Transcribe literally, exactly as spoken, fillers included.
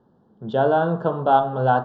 Jalan Kembang Melati.